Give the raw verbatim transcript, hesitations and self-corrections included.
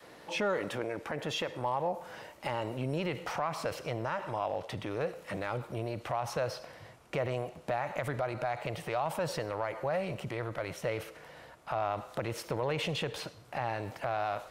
into an apprenticeship model, and you needed process in that model to do it, and now you need process getting back everybody back into the office in the right way and keeping everybody safe. Uh, but it's the relationships and uh,